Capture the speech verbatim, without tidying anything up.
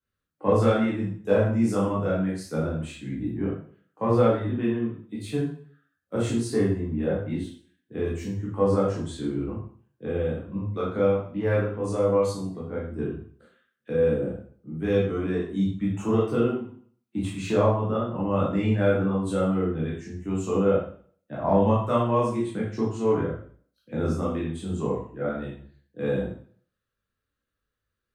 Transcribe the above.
Pazar yeri dendiği zaman denmek istenenmiş gibi geliyor. Pazar yeri benim için aşırı sevdiğim bir yer, bir. Eee, çünkü pazar çok seviyorum. Eee, mutlaka bir yerde pazar varsa mutlaka giderim. Eee, ve böyle ilk bir tur atarım, hiçbir şey almadan ama neyi nereden alacağımı öğrenerek. Çünkü o sonra ya, almaktan vazgeçmek çok zor ya. En azından benim için zor. Yani, eee